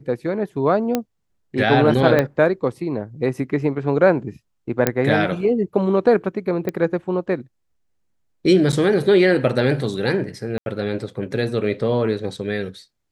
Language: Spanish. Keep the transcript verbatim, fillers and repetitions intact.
habitaciones, su baño y con Claro, una sala de no, estar y cocina. Es decir, que siempre son grandes. Y para que hayan claro. diez es como un hotel, prácticamente creaste fue un hotel. Y más o menos, ¿no? Y eran departamentos grandes, eran departamentos con tres dormitorios, más o menos.